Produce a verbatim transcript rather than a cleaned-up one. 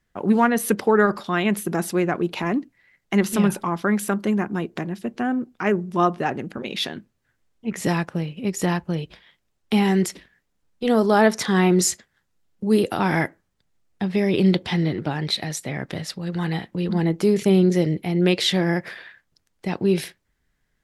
we want to support our clients the best way that we can. And if someone's yeah. offering something that might benefit them, I love that information. Exactly. Exactly. And, you know, a lot of times we are a very independent bunch as therapists. We want to, we want to do things and, and make sure that we've